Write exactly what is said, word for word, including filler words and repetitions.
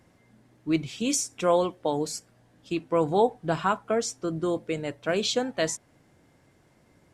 With his troll post, he provoked the hackers to do penetration testing.